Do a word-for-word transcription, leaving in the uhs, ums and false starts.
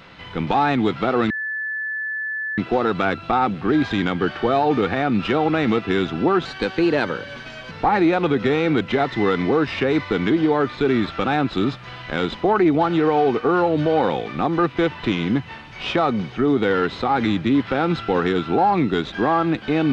combined with veteran quarterback Bob Greasy, number twelve, to hand Joe Namath his worst defeat ever. By the end of the game, the Jets were in worse shape than New York City's finances as forty-one-year-old Earl Morrall, number fifteen, chugged through their soggy defense for his longest run in